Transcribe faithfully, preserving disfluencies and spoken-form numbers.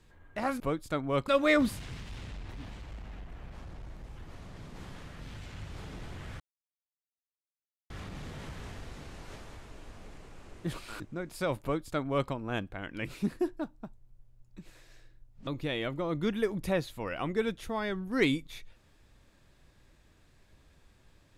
It has boats don't work. The wheels. Note to self, boats don't work on land, apparently. Okay, I've got a good little test for it. I'm going to try and reach